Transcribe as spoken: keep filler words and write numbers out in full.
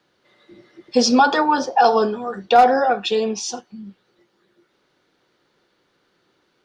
His mother was Eleanor, daughter of James Sutton.